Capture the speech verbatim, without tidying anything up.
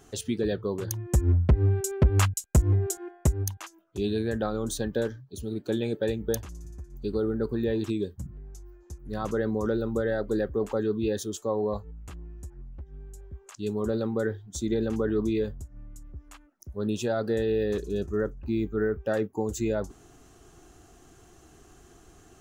HP का laptop है। ये देखते हैं डाउनलोड सेंटर, इसमें क्लिक कर लेंगे पेयरिंग पे, एक और विंडो खुल जाएगी। ठीक है, यहाँ पर है मॉडल नंबर है आपके लैपटॉप का जो भी है उसका होगा, ये मॉडल नंबर, सीरियल नंबर जो भी है वो नीचे आके प्रोडक्ट की प्रोडक्ट टाइप कौन सी है आप